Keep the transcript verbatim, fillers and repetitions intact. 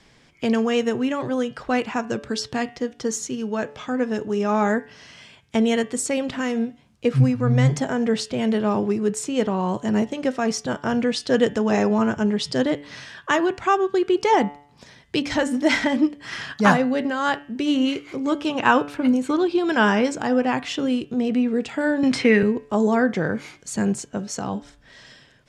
in a way that we don't really quite have the perspective to see what part of it we are. And yet at the same time, if we were meant to understand it all, we would see it all. And I think if I st- understood it the way I want to understood it, I would probably be dead. Because then yeah. I would not be looking out from these little human eyes. I would actually maybe return to a larger sense of self.